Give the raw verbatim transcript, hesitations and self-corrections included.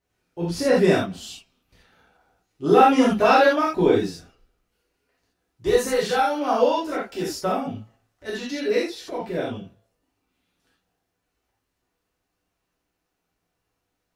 Observemos. Lamentar é uma coisa. Desejar uma outra questão é de direito de qualquer um.